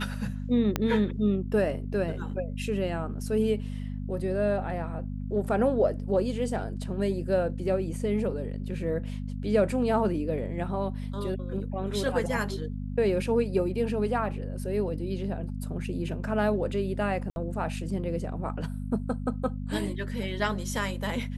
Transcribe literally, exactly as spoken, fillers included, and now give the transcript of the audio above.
嗯嗯嗯，对对吧？对，是这样的。所以我觉得，哎呀，我反正我我一直想成为一个比较 essential 的人，就是比较重要的一个人，然后觉得能嗯，帮助有社会大家，价值。对，有社会有一定社会价值的，所以我就一直想从事医生。看来我这一代可能无法实现这个想法了。那你就可以让你下一代